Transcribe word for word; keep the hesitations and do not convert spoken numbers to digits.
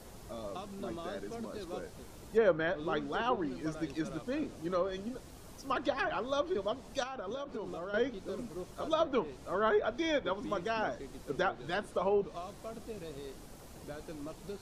uh, like that as much. But yeah, man, like Lowry is the is the thing, you know, and you know, it's my guy. I love him. I'm God. I loved him. All right, I loved him. All right, I did. That was my guy. That that's the whole.